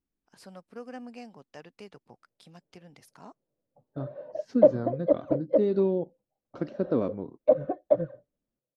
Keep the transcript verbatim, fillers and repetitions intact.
そのプログラム言語ってある程度こう決まってるんですか？あ、そうですね。なんかある程度書き方はもう